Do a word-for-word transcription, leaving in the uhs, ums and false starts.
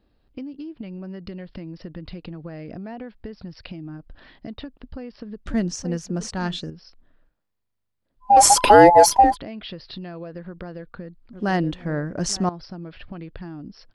In the evening, when the dinner things had been taken away, a matter of business came up, and took the place of the prince and his moustaches. Missus King is most anxious to know whether her brother could lend her a small sum of twenty pounds.